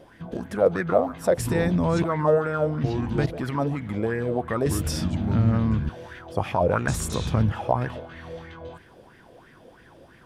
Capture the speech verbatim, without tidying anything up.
Det tror jeg blir bra. sekstién år gammel virker som en hyggelig vokalist. Um, så har jeg lest at han har